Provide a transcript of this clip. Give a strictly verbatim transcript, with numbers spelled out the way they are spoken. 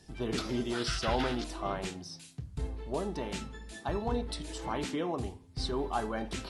their videos so many times. One day, I wanted to try filming, so I went to